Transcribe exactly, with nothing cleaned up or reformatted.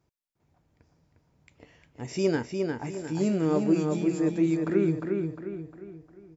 афина афина афина выйди из этой игры